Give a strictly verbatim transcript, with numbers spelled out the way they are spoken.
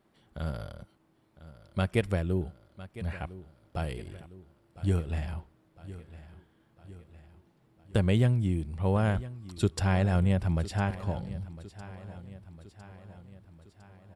market value นะครับไปเยอะแล้วแต่ไม่ยั่งยืนเพราะว่าสุดท้ายแล้วเนี่ยธรรมชาติของ